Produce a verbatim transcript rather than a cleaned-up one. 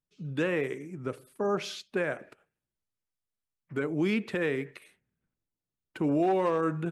day, the first step that we take toward